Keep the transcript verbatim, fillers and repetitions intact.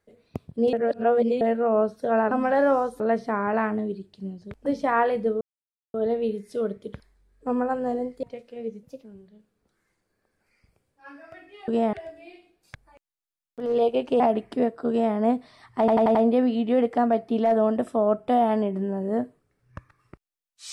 ഇനി വലിയ rose colour നമ്മുടെ റോസുള്ള ഷാളാണ് വിരിക്കുന്നത്. ഇത് ഷാൾ ഇതുപോലെ വിരിച്ചു കൊടുത്തിട്ടുണ്ട്. നമ്മളന്നേരം തീറ്റൊക്കെ വിരിച്ചിട്ടുണ്ട്. ഉള്ളിലേക്ക് അടുക്കി വെക്കുകയാണ്. അതിൻ്റെ വീഡിയോ എടുക്കാൻ പറ്റിയില്ല, അതുകൊണ്ട് ഫോട്ടോ ആണ് ഇടുന്നത്.